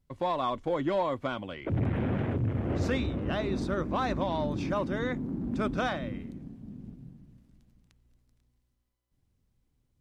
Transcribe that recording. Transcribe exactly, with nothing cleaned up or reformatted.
Fallout for your family. See a survival shelter today.